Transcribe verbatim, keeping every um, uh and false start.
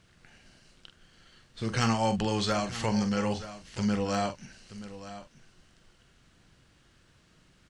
So it kind of all blows out from the middle, the middle out, the middle out.